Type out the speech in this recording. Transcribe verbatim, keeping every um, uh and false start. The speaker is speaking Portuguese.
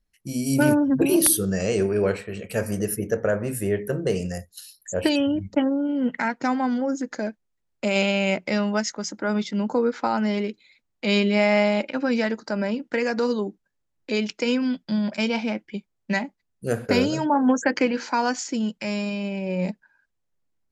E, e viver por Uhum. isso, né? Eu, eu acho que a que a vida é feita para viver também, né? Eu acho que Sim, tem até uma música, é, eu acho que você provavelmente nunca ouviu falar nele. Ele é evangélico também, Pregador Lu. Ele tem um, um- ele é rap, né? Tem aham, uma música que ele fala assim, é,